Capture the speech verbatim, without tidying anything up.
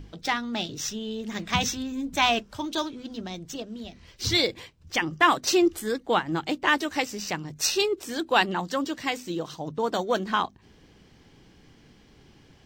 张美馨，很开心在空中与你们见面。是。讲到亲子馆呢，哎，大家就开始想了，亲子馆脑中就开始有好多的问号。